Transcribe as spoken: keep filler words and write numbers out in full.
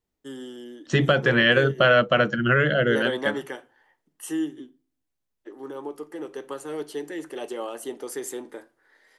y, Sí, y para como tener, que para, para tener mejor de aerodinámica, ¿no? aerodinámica. Sí, una moto que no te pasa de ochenta y es que la llevaba a ciento sesenta.